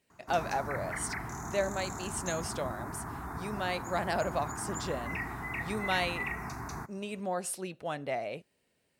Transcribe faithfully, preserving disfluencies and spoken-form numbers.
of Everest. There might be snowstorms. You might run out of oxygen. You might need more sleep one day.